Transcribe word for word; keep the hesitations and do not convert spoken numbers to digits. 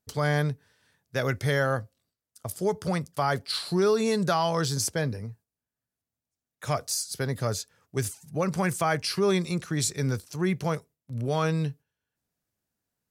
plan that would pair a four point five trillion dollars in spending cuts, spending cuts, with one point five trillion dollars increase in the three point one